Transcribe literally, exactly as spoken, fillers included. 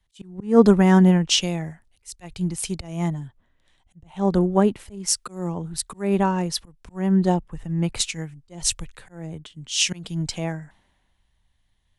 She wheeled around in her chair, expecting to see Diana, and beheld a white-faced girl whose great eyes were brimmed up with a mixture of desperate courage and shrinking terror.